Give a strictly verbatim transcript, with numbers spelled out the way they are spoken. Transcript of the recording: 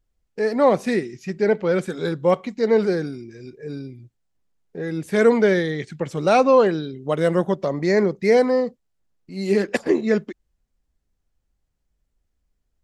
Eh, no, sí, sí tiene poderes. El, el Bucky tiene el, el, el, el- el serum de super soldado, el Guardián Rojo también lo tiene, y el, y el,